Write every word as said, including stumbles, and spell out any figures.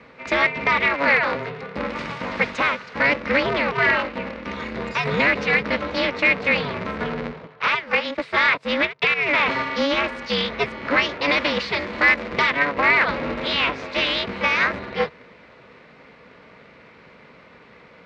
to a better world. Protect for a greener world. And nurture the future dreams. Every society with internet. E S G is great innovation for a better world. E S G sounds good.